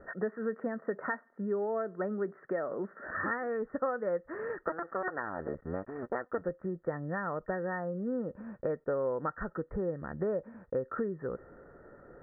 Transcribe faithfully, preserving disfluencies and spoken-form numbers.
This is a chance to test your language skills. はい、そうです。このコーナーはですね、やっことちーちゃんがお互いに、えっと、まあ、各テーマで、えー、クイズを